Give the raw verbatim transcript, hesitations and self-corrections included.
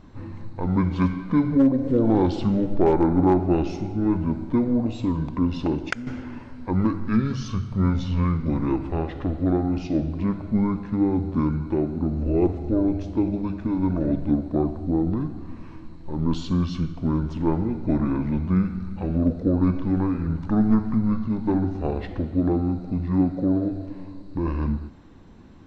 आमे जेते बड़ कोण आसीबो पैराग्राफ आसुबो जेते बड़ सेंटेंस अछि आमे एई सीक्वेंस रे करिया फर्स्ट ऑफ ऑल आमे सब्जेक्ट को देखिबा देन तापर वर्ब कोन अछि ताको देखिबा देन अदर पार्ट को आमे आमे से सीक्वेंस रे आमे करिया जदी हमर कोन हेतियो ना इंटरोगेटिव हेतियो ताले फर्स्ट ऑफ ऑल आमे खोजिबा कोन ना हेल्प